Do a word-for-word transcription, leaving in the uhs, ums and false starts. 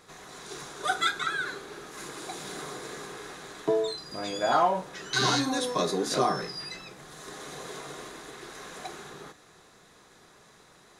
Money thou? Not in this puzzle, sorry.